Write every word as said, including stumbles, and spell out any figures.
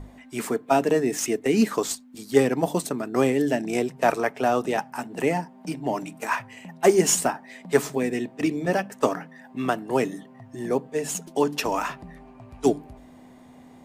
y fue padre de siete hijos: Guillermo, José Manuel, Daniel, Carla, Claudia, Andrea y Mónica. Ahí está, que fue del primer actor, Manuel López Ochoa. Tú,